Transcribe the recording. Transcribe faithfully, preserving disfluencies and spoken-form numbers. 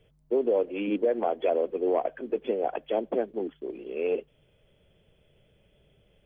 သို့တော်ဒီဘက်မှာကြတော့သူတို့ကအထူးသဖြင့်ကအကြမ်းဖက်မှုဆိုရင်